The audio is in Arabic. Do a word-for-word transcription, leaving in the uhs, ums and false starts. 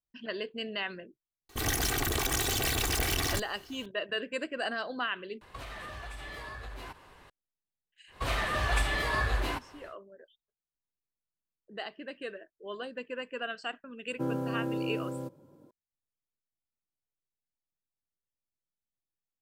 احنا الاتنين نعمل. لا اكيد، ده ده كده كده انا هقوم اعمل. انت ماشي يا قمر. ده كده كده والله، ده كده كده انا مش عارفه من غيرك كنت هعمل ايه اصلا.